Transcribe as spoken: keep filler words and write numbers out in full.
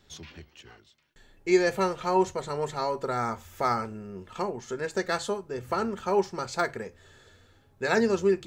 Y de Fan House pasamos a otra Fan House, en este caso de Fan House Massacre, del año dos mil